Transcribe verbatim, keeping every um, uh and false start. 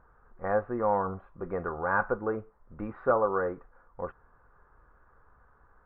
as the arms begin to rapidly decelerate or